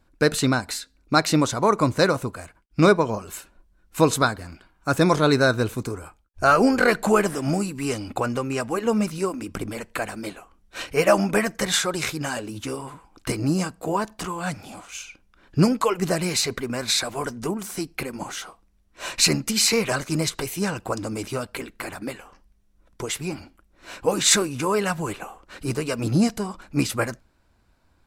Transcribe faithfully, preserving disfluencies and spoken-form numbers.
Pepsi Max, máximo sabor con cero azúcar. Nuevo Golf. Volkswagen, hacemos realidad del futuro. Aún recuerdo muy bien cuando mi abuelo me dio mi primer caramelo. Era un Werther's original y yo tenía cuatro años. Nunca olvidaré ese primer sabor dulce y cremoso. Sentí ser alguien especial cuando me dio aquel caramelo. Pues bien, hoy soy yo el abuelo y doy a mi nieto mis Werther's.